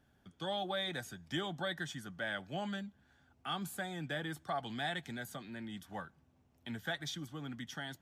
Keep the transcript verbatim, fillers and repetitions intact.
throwaway, that's a deal breaker, she's a bad woman. I'm saying that is problematic and that's something that needs work. And the fact that she was willing to be transparent